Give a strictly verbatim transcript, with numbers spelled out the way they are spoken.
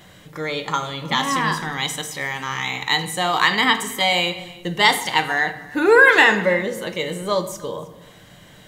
great Halloween costumes yeah. for my sister and I. And so I'm gonna have to say the best ever. Who remembers? Okay, this is old school.